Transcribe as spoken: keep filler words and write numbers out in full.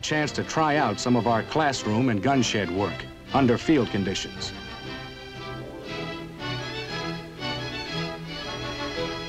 Chance to try out some of our classroom and gun shed work under field conditions.